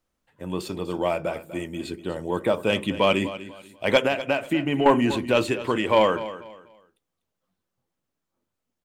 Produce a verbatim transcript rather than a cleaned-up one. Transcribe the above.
and listen to the Ryback theme music during workout. Thank you, buddy. I got that, that Feed Me More music does hit pretty hard.